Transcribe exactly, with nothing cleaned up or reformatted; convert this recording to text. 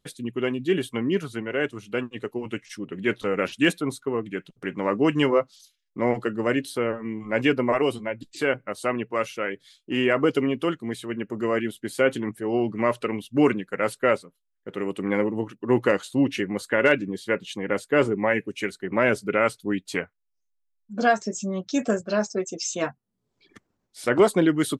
никуда не делись, но мир замирает в ожидании какого-то чуда. Где-то рождественского, где-то предновогоднего. Но, как говорится, на Деда Мороза надейся, а сам не плашай. И об этом не только мы сегодня поговорим с писателем, филологом, автором сборника рассказов, который вот у меня на руках «Случай в маскараде. Несвяточные рассказы» Майи Кучерской. Майя, здравствуйте. Здравствуйте, Никита, здравствуйте все. Согласны ли вы с